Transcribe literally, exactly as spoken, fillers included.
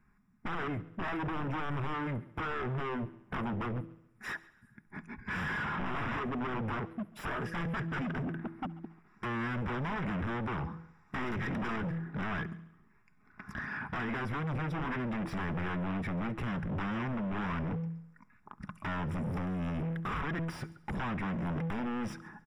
Hey, how you doing, John? Hey, hey, everybody. I'm a little bit. Sorry. And uh, Morgan, how you doing? Hey, good. All right. All right, you guys, here's what we're going to do today. We are going to recap round one of the Critics Quadrant in the eighties